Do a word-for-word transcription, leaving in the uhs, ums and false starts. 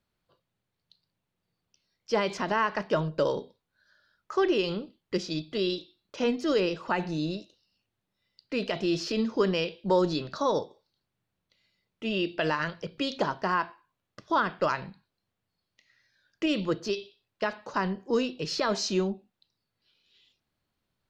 遮个贼仔甲强盗，可能就是对天主的怀疑，对家己身份的无认可，对别人的比较甲判断，对物质甲权威的肖想。